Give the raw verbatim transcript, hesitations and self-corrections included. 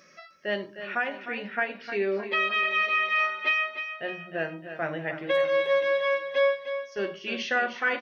then high three, high two, and then finally high two. So G sharp, high